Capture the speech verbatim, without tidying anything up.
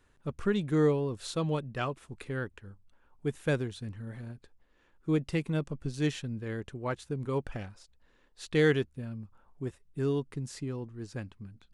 a pretty girl of somewhat doubtful character, with feathers in her hat, who had taken up a position there to watch them go past, stared at them with ill-concealed resentment.